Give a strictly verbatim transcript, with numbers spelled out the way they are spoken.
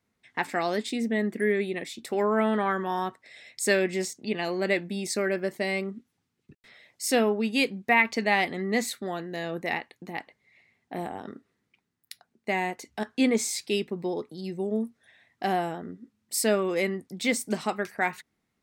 After all that she's been through, you know, she tore her own arm off, so just, you know, let it be sort of a thing. So we get back to that in this one, though, that, that, um, that uh, inescapable evil. Um, so, and just the hovercraft